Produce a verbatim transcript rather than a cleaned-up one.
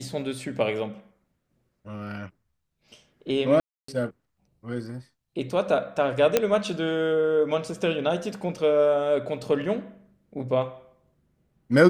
Ils sont dessus, par exemple. Ouais. Et, Ouais, ça. Ouais, c'est- et toi, t'as, t'as regardé le match de Manchester United contre, euh, contre Lyon ou pas? Mais